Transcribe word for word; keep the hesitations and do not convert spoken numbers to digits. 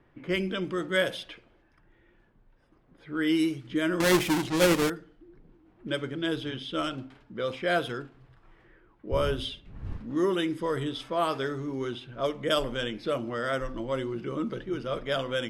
The kingdom progressed. Three generations later, Nebuchadnezzar's son, Belshazzar, was ruling for his father, who was out gallivanting somewhere. I don't know what he was doing, but he was out gallivanting